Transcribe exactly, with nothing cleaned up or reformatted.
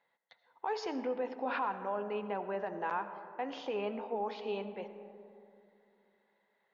Oes unrhyw beth gwahanol neu newydd yna, yn lle'n holl hen beth?